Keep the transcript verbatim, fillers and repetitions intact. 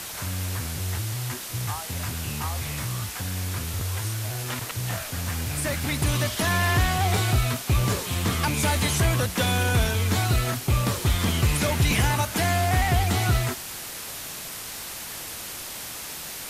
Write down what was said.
Take me to the top. I'm trying to shoot the dirt.